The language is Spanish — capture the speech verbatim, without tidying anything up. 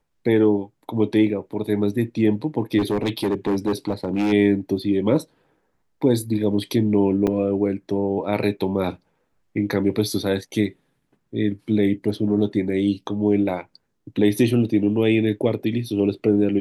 pero como te diga, por temas de tiempo, porque eso requiere pues desplazamientos y demás, pues digamos que no lo he vuelto a retomar. En cambio, pues tú sabes que el Play, pues uno lo tiene ahí como en la... el PlayStation lo tiene uno ahí en el cuarto y listo, solo es prenderlo